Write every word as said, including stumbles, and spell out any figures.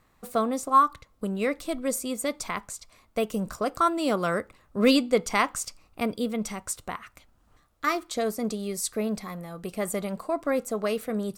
the phone is locked, when your kid receives a text, they can click on the alert, read the text, and even text back. I've chosen to use Screen Time, though, because it incorporates a way for me